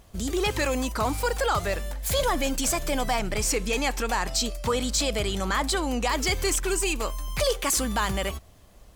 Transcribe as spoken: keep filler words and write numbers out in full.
Per ogni comfort lover. Fino al ventisette novembre, se vieni a trovarci, puoi ricevere in omaggio un gadget esclusivo. Clicca sul banner